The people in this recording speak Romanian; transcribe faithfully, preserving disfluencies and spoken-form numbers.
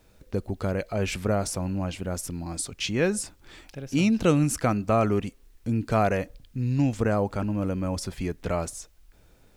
de cu care aș vrea sau nu aș vrea să mă asociez. Interesant. Intră în scandaluri în care nu vreau ca numele meu să fie tras